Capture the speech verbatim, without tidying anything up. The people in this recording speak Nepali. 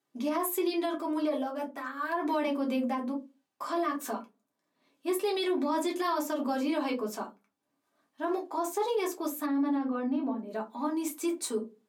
ग्यास सिलिन्डरको मूल्य लगातार बढेको देख्दा दुःख लाग्छ। यसले मेरो बजेटलाई असर गरिरहेको छ र म कसरी यसको सामना गर्ने भनेर अनिश्चित छु।